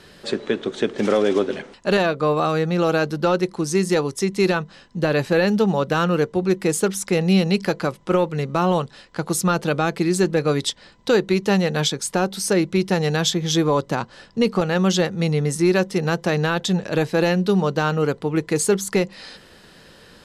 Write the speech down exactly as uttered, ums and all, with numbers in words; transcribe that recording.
dvadeset petog septembra ove godine. Reagovao je Milorad Dodik uz izjavu, citiram, da referendum o danu Republike Srpske nije nikakav probni balon, kako smatra Bakir Izetbegović. To je pitanje našeg statusa i pitanje naših života. Niko ne može minimizirati na taj način referendum o danu Republike Srpske,